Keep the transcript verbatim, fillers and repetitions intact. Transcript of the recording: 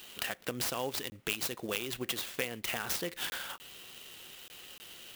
protect themselves in basic ways, which is fantastic.